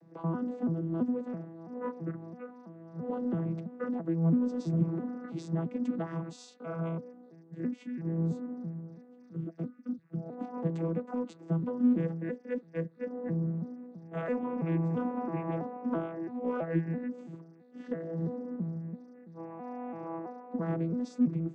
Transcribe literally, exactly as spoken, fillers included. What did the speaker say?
Pond fell in love with her. One night, when everyone was asleep, he snuck into the house. Uh, here she is. The toad approached Thumble. I wanted Thumble, my wife. Grabbing the sleeping